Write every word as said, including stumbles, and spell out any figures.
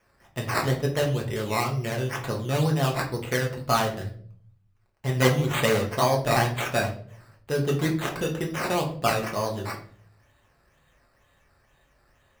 and sniff at them with your long nose till no one else will care to buy them. And then you say it's all bad stuff, though the Greek cook himself buys all this